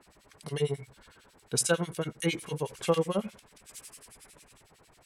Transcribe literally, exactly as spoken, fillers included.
I mean, the seventh and eighth of October,